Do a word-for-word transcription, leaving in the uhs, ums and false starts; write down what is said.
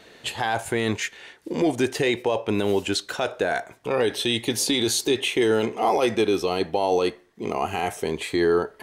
half inch. We'll move the tape up and then we'll just cut that. All right, so you can see the stitch here, and all I did is eyeball like, you know, a half inch here.